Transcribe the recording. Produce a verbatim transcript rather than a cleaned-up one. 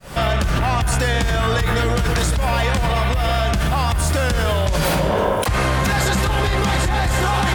I'm still ignorant despite all I've learned. I'm still. There's a storm in my chest.